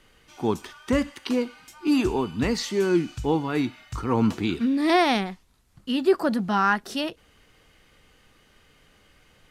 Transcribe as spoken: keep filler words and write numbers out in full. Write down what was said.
kod tetke i odnesi joj ovaj krompir. Ne, idi kod bake